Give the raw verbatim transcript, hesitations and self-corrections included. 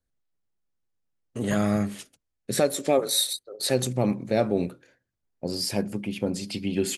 Ja, ist halt super, ist, ist halt super Werbung. Also es ist halt wirklich, man sieht die Videos